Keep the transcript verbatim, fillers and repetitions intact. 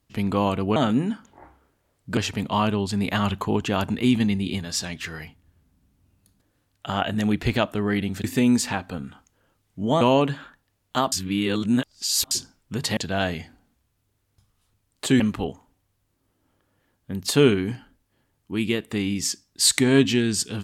God, or one worshipping idols in the outer courtyard and even in the inner sanctuary. Uh, and then we pick up the reading for two things happen. One, God upbuilds the temple today. Two, temple. And two, we get these scourges of